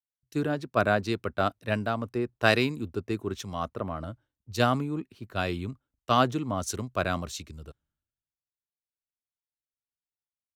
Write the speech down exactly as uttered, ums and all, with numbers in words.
പൃഥ്വിരാജ് പരാജയപ്പെട്ട രണ്ടാമത്തെ തരൈൻ യുദ്ധത്തെക്കുറിച്ച് മാത്രമാണ് ജാമിഉൽ ഹികായയും താജുൽ മാസിറും പരാമർശിക്കുന്നത്.